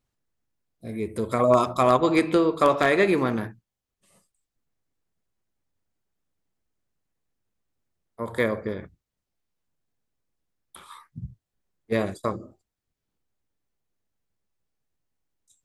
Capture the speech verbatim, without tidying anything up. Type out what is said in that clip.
Kayak gitu. Kalau kalau aku gitu, kalau Kak Ega gimana? Oke, oke. Ya, so.